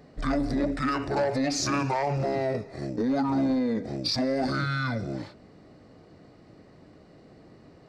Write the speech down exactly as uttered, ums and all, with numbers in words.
Eu vou quebrar você na mão. Olhou, sorriu.